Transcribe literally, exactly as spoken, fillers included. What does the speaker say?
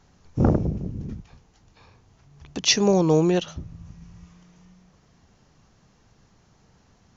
Почему он умер?